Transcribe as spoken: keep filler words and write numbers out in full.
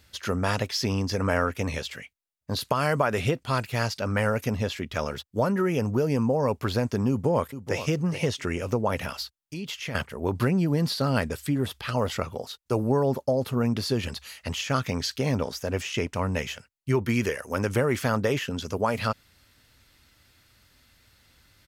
dramatic scenes in American history. Inspired by the hit podcast American History Tellers, Wondery and William Morrow present the new book, The Hidden History of the White House. Each chapter will bring you inside the fierce power struggles, the world-altering decisions, and shocking scandals that have shaped our nation. You'll be there when the very foundations of the White House